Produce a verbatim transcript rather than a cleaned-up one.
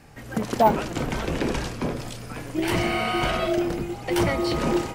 Attention.